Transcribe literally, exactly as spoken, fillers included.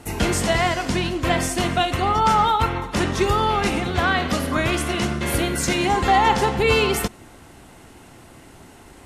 Instead of being blessed by God, the joy in life was wasted, since she held back a peace.